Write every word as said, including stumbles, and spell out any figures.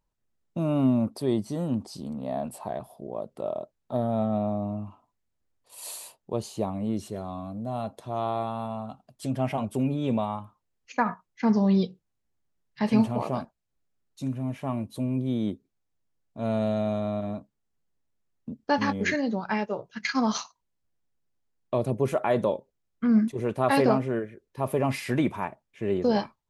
嗯，最近几年才火的，嗯、我想一想，那他经常上综艺吗？上上综艺还挺火的。经常上，经常上综艺，嗯、但他不是女，那种 idol，他唱的好。哦，他不是 idol，嗯就是他非常，idol 是他非常实力派，是这意思对吧？